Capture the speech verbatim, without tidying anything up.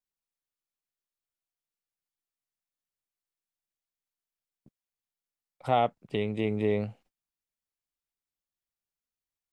ครับจริงจริงจริง